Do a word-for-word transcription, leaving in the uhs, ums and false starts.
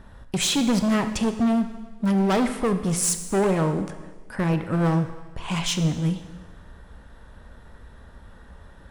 If she does not take me, my life will be spoiled, cried Earl passionately.